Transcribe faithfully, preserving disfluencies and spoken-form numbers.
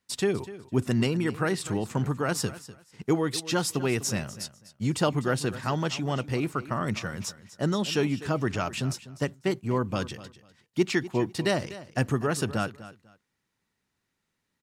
too, with the Name Your Price tool from Progressive. It works just the way it sounds. You tell Progressive how much you want to pay for car insurance, and they'll show you coverage options that fit your budget. Get your quote today at progressive dot com.